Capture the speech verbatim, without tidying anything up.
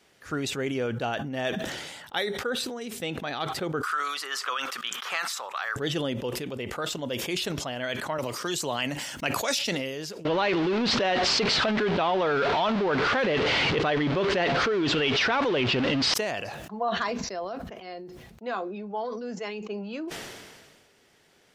cruise radio dot net. I personally think my October cruise is going to be canceled. I originally booked it with a personal vacation planner at Carnival Cruise Line. My question is, will I lose that six hundred dollars onboard credit if I rebook that cruise with a travel agent instead? Well, hi, Philip. And no, you won't lose anything. You